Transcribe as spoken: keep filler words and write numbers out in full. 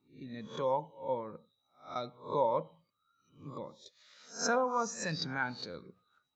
in a dog or a goat. goat. Sarah was sentimental.